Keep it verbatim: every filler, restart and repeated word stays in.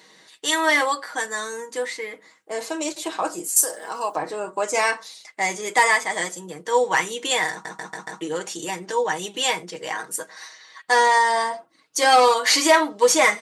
因为我可能就是呃分别去好几次，然后把这个国家呃这些大大小小的景点都玩一遍，旅游体验都玩一遍这个样子，呃就时间不限，